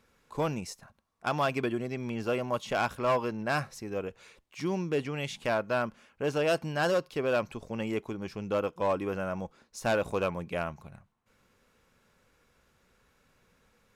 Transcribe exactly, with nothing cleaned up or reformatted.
کن نیستن. اما اگه بدونید این میرزای ما چه اخلاق نحسی داره، جون به جونش کردم، رضایت نداد که برم تو خونه یک کدومشون دار قالی بزنم و سر خودم رو گرم کنم.